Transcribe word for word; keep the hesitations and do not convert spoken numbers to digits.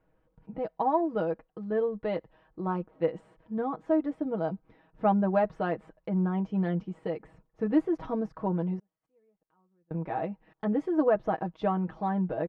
They all look a little bit like this, not so dissimilar from the websites in nineteen ninety-six. So this is Thomas Corman, who's a serious algorithm guy, and this is a website of John Kleinberg.